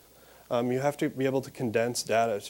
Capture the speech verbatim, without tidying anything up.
Um, you have to be able to condense data